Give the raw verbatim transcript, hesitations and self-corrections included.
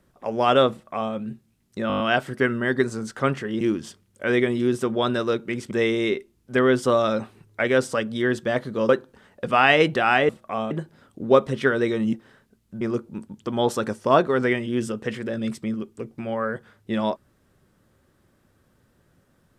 a lot of um, you know, African Americans in this country use. Are they going to use the one that look makes they? There was a, I guess like years back ago. But if I died, um, what picture are they going to use? Me look the most like a thug, or are they going to use a picture that makes me look, look more, you know?